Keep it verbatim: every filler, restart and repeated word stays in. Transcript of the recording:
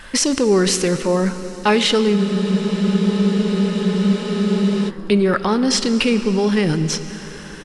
This of the worst, therefore, I shall leave in your honest and capable hands.